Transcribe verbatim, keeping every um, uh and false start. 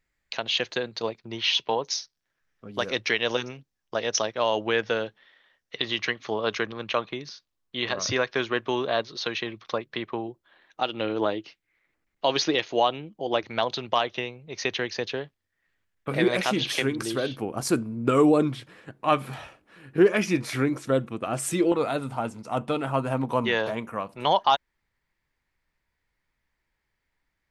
kind of shifted into like niche sports, oh, yeah. like adrenaline. Like it's like, oh, we're the energy drink for adrenaline junkies. You right. see like those Red Bull ads associated with like people, I don't know, like obviously F one or like mountain biking, et cetera, et cetera. But who actually drinks Red Bull? I said no one. I've who actually drinks Red Bull? I see all the advertisements. I don't know how they haven't gone yeah. bankrupt. Not I.